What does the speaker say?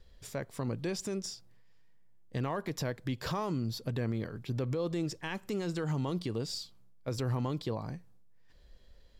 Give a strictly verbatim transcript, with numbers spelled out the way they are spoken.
effect from a distance, an architect becomes a demiurge. The buildings acting as their homunculus, as their homunculi,